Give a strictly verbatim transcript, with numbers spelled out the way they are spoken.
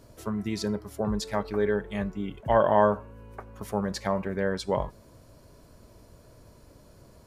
from these in the performance calculator and the R R performance calendar there as well.